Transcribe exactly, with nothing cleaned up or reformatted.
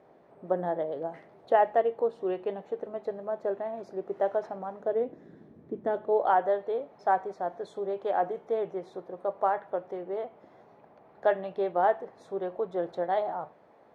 बना रहेगा। चार तारीख को सूर्य के नक्षत्र में चंद्रमा चल रहे हैं, इसलिए पिता का सम्मान करें, पिता को आदर दे। साथ ही साथ सूर्य के आदित्य हृदय सूत्र का पाठ करते हुए करने के बाद सूर्य को जल चढ़ाएं आप।